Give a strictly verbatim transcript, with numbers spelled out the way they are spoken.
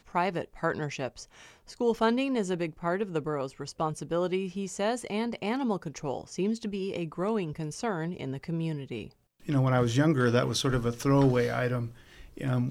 private partnerships. School funding is a big part of the borough's responsibility, he says, and animal control seems to be a growing concern in the community. You know, when I was younger, that was sort of a throwaway item. Um,